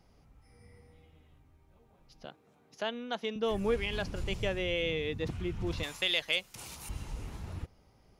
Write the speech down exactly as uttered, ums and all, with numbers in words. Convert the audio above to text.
Está. Están haciendo muy bien la estrategia de, de split push en C L G.